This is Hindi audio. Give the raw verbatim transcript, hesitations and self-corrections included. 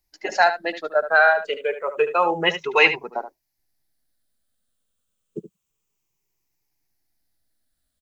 उसके साथ मैच होता था चैंपियन ट्रॉफी का, वो मैच दुबई में होता था।